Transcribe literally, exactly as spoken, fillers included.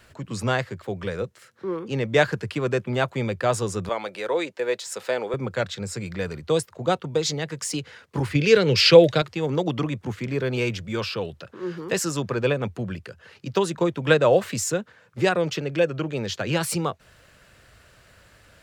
които знаеха какво гледат mm. и не бяха такива, дето някой им е казал за двама герои и те вече са фенове, макар че не са ги гледали. Тоест, когато беше някакси профилирано шоу, както има много други профилирани Ейч Би О шоута, mm-hmm. те са за определена публика. И този, който гледа Офиса, вярвам, че не гледа други неща. И аз има